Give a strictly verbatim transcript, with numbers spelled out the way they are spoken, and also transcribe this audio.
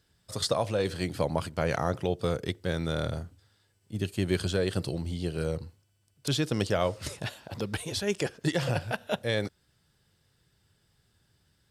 tachtigste aflevering van Mag ik bij je aankloppen? Ik ben uh, iedere keer weer gezegend om hier uh, te zitten met jou. Ja, dat ben je zeker. Ja, en